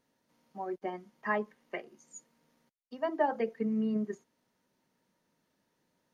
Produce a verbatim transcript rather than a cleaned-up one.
more than typeface, even though they could mean the